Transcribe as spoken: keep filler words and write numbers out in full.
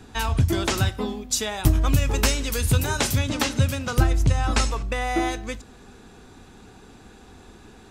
Girls are like, ooh, child, I'm living dangerous, so now the stranger is living the lifestyle of a bad rich.